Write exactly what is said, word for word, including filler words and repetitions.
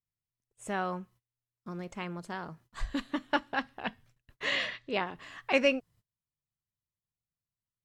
So only time will tell. Yeah, I think